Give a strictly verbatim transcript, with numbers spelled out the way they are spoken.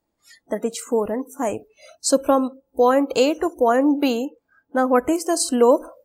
that is four and five. So from point A to point B, now what is the slope?